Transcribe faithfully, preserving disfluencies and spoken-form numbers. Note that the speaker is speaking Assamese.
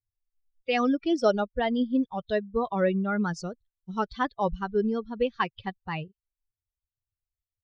তেওঁলোকে জনপ্ৰাণীহীন অটব্য অৰণ্যৰ মাজত হঠাৎ অভাৱনীয়ভাৱে সাক্ষাৎ পায়।